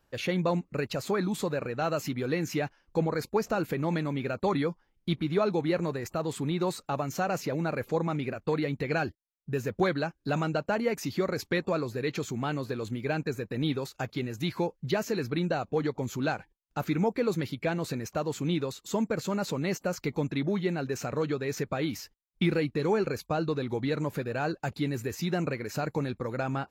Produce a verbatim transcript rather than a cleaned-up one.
Sheinbaum rechazó el uso de redadas y violencia como respuesta al fenómeno migratorio y pidió al gobierno de Estados Unidos avanzar hacia una reforma migratoria integral. Desde Puebla, la mandataria exigió respeto a los derechos humanos de los migrantes detenidos, a quienes dijo ya se les brinda apoyo consular. Afirmó que los mexicanos en Estados Unidos son personas honestas que contribuyen al desarrollo de ese país, y reiteró el respaldo del gobierno federal a quienes decidan regresar con el programa